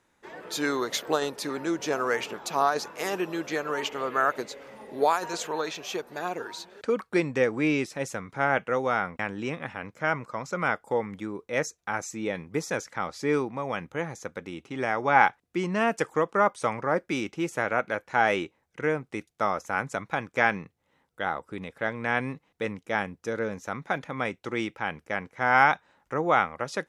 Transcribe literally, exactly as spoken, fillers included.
to explain to a new generation of Thais and a new generation of Americans why this relationship matters. ทูตกลินเดวิสให้สัมภาษณ์ระหว่างงานเลี้ยงอาหารค่ำของสมาคม ยู เอส ASEAN Business Council เมื่อวันพฤหัสบดีที่แล้วว่าปีหน้าจะครบรอบสองร้อยปีที่สหรัฐและไทยเริ่มติดต่อสานสัมพันธ์กันกล่าวคือในครั้งนั้นเป็นการเจริญสัมพันธไมตรีผ่านการค้าระหว่างรัช